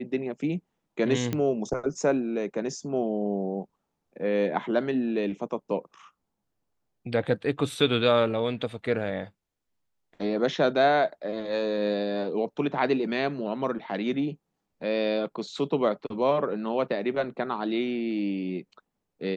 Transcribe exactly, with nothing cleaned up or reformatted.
الدنيا فيه. كان امم اسمه مسلسل كان اسمه آه، احلام ال- الفتى الطائر. ده كانت ايه قصته ده لو انت فاكرها يعني؟ يا باشا ده آه، وبطولة عادل إمام وعمر الحريري. آه، قصته باعتبار إن هو تقريبا كان عليه